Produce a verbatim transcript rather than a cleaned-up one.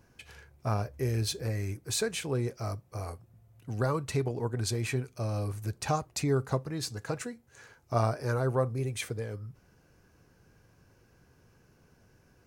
uh, is a essentially a, a roundtable organization of the top tier companies in the country, uh, and I run meetings for them